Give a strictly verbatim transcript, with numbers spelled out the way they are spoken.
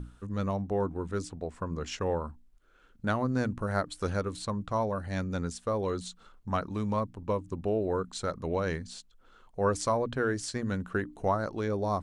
men on board were visible from the shore. Now and then perhaps the head of some taller hand than his fellows might loom up above the bulwarks at the waist, or a solitary seaman creep quietly aloft